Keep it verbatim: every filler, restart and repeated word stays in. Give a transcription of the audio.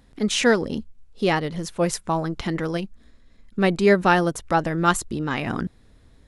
And surely, he added, his voice falling tenderly, my dear Violet's brother must be my own.